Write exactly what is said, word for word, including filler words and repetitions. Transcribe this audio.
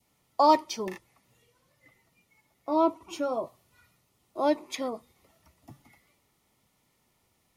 ocho, ocho, ocho.